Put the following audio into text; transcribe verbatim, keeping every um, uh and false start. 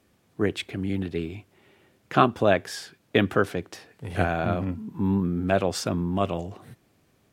rich community. Complex, imperfect, yeah. uh, mm-hmm. meddlesome muddle.